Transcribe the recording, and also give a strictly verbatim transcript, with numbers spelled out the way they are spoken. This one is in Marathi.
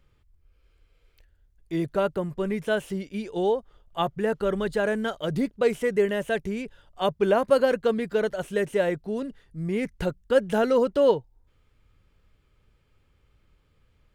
एका कंपनीचा सी.ई.ओ. आपल्या कर्मचाऱ्यांना अधिक पैसे देण्यासाठी आपला पगार कमी करत असल्याचे ऐकून मी थक्कच झालो होतो.